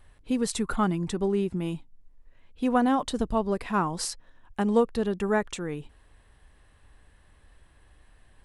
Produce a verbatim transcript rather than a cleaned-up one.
He was too cunning to believe me. He went out to the public house and looked at a directory.